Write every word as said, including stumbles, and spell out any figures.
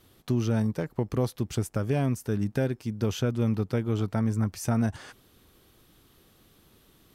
powtórzeń, tak po prostu przestawiając te literki doszedłem do tego, że tam jest napisane